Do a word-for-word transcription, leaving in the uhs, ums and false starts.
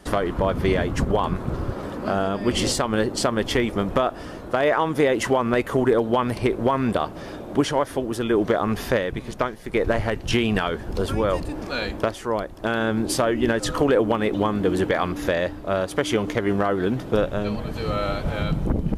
voted by V H one, uh, which is some some achievement. But they on V H one they called it a one-hit wonder, which I thought was a little bit unfair, because don't forget they had Gino as well. They did, didn't they? That's right. Um, so you know, to call it a one-hit wonder was a bit unfair, uh, especially on Kevin Rowland. But um, don't want to do a. Um